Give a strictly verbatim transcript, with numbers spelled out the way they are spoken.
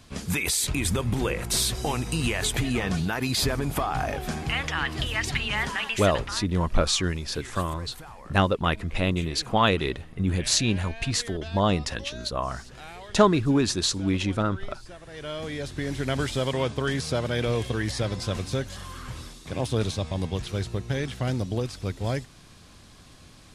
This is The Blitz on E S P N ninety-seven point five. And on E S P N ninety-seven point five. Well, Signor Pastrini, said Franz, now that my companion is quieted and you have seen how peaceful my intentions are, tell me, who is this Luigi Vampa? seven eight zero E S P N's your number, seven one three, seven eight zero, three seven seven six. You can also hit us up on the Blitz Facebook page. Find the Blitz, click like.